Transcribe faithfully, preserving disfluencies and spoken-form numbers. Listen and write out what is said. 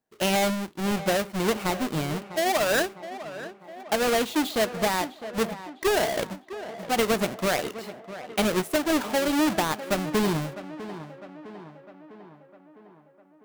and you both knew it had to end, or a relationship that was good, but it wasn't great, and it was simply holding you back from being